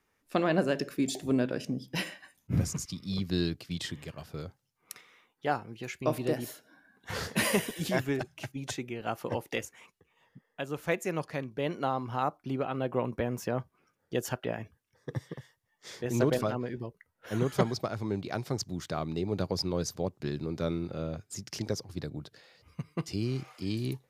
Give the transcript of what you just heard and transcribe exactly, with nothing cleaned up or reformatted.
Von meiner Seite quietscht, wundert euch nicht. Das ist die evil Quietsche-Giraffe. Ja, wir spielen of wieder Death. Die evil Quietsche-Giraffe of Death. Also falls ihr noch keinen Bandnamen habt, liebe Underground-Bands, ja, jetzt habt ihr einen. Bester Bandname überhaupt. Im Notfall muss man einfach mal die Anfangsbuchstaben nehmen und daraus ein neues Wort bilden und dann äh, sieht, klingt das auch wieder gut. T, E,